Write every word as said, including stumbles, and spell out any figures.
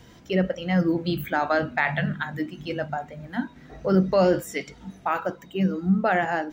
கீழே பார்த்தீங்கன்னா Ruby flower pattern, அதுக்கு கீழே பார்த்தீங்கன்னா ஒரு பேர்ல் செட். பார்க்கறதுக்கே ரொம்ப அழகாக இருக்குது.